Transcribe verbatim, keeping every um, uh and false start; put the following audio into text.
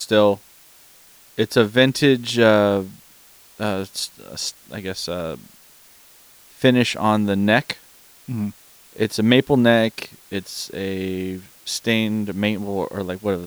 still. It's a vintage, uh, uh, I guess, uh, finish on the neck. Mm-hmm. It's a maple neck. It's a stained maple, or like what